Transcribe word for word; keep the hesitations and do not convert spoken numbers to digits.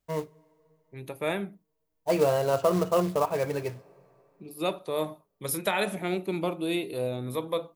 مم. انت فاهم. ايوه، انا شرم شرم صراحه جميله جدا. بالظبط اه، بس انت عارف احنا ممكن برضو ايه، آه، نظبط